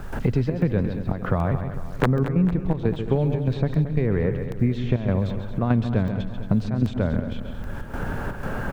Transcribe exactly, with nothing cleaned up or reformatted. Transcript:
It is evident, I cried, the marine deposits formed in the second period, these shales, limestones, and sandstones.